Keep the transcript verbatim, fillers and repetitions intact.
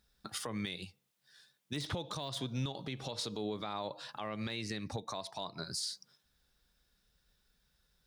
from me. This podcast would not be possible without our amazing podcast partners.